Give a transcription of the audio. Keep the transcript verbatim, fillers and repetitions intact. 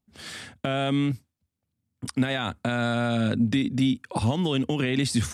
Um, nou ja, uh, die, die handel in onrealistische